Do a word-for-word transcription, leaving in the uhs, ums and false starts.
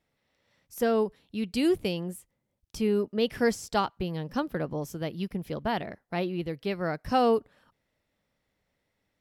So you do things to make her stop being uncomfortable so that you can feel better, right? You either give her a coat